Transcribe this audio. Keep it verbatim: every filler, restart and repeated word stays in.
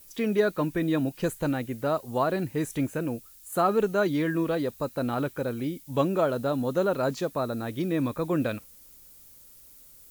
East India ಕಂಪನಿಯ ಮುಖ್ಯಸ್ಥನಾಗಿದ್ದ Warren ಹೇಸ್ಟಿಂಗ್ಸನು ಸಾವಿರದ ಏಳುನೂರ ಎಪ್ಪತ್ತ ನಾಲ್ಕರಲ್ಲಿ ಬಂಗಾಳದ ಮೊದಲ ರಾಜ್ಯಪಾಲನಾಗಿ ನೇಮಕಗೊಂಡನು.